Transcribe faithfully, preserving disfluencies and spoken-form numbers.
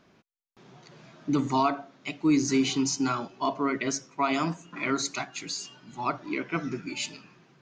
The Vought acquisitions now operate as Triumph Aerostructures, Vought Aircraft Division.